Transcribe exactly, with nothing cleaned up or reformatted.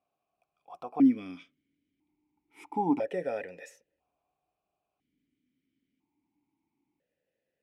男には不幸だけがあるんです。